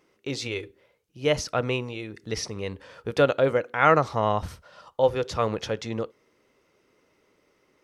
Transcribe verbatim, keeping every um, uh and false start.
is you. Yes, I mean you listening in. We've done over an hour and a half of your time, which I do not